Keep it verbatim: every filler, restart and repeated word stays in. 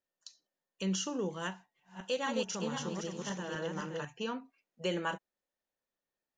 En su lugar, era mucho más utilizada la demarcación del marcador de puntos.